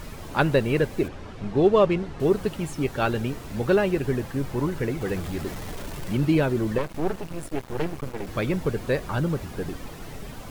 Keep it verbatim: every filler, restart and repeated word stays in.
அந்த நேரத்தில் கோவாவின் போர்த்துகீசிய காலனி முகலாயர்களுக்கு பொருள்களை வழங்கியது, இந்தியாவில் உள்ள போர்த்துகீசிய துறைமுகங்களை பயன்படுத்த அனுமதித்தது.